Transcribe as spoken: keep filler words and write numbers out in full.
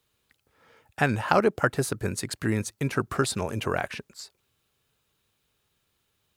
And how do participants experience interpersonal interactions?